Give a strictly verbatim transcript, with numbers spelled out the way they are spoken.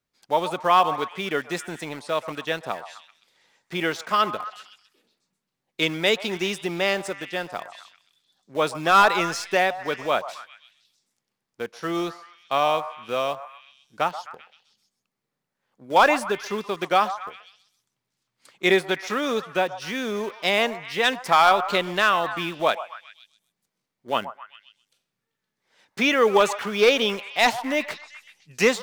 What was the problem with Peter distancing himself from the Gentiles? Peter's conduct in making these demands of the Gentiles was not in step with what? The truth of the gospel. What is the truth of the gospel? It is the truth that Jew and Gentile can now be what? One. Peter was creating ethnic dis-